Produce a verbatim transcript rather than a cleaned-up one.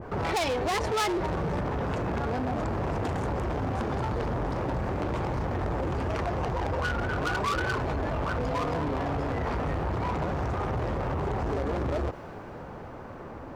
Okay, last one.